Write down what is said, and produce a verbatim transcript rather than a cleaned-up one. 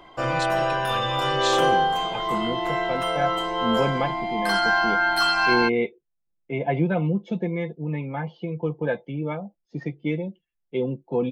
I must make up my mind soon. Hace mucha falta un buen marketing ahí, porque eh, eh, ayuda mucho tener una imagen corporativa, si se quiere, eh, un,